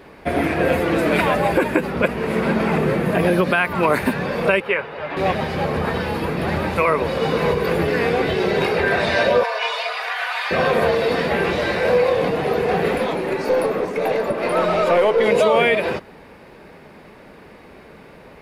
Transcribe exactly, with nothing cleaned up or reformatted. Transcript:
I gotta go back more. Thank you. Adorable. So I hope you enjoyed.